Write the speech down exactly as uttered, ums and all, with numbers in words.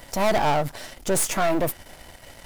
instead of just trying to